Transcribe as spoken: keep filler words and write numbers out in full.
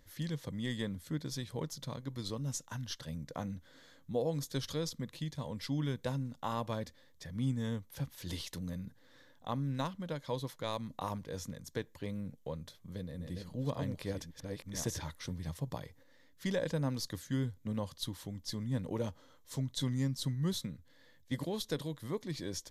Viele Familien fühlt es sich heutzutage besonders anstrengend an. Morgens der Stress mit Kita und Schule, dann Arbeit, Termine, Verpflichtungen. Am Nachmittag Hausaufgaben, Abendessen ins Bett bringen und wenn endlich Ruhe einkehrt, ist der Tag schon wieder vorbei. Viele Eltern haben das Gefühl, nur noch zu funktionieren oder funktionieren zu müssen. Wie groß der Druck wirklich ist,